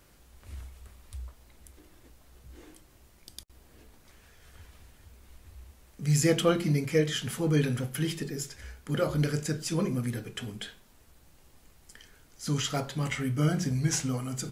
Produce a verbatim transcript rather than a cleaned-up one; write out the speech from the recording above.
Wie sehr Tolkien den keltischen Vorbildern verpflichtet ist, wurde auch in der Rezeption immer wieder betont. So schreibt Marjorie Burns in Miss Law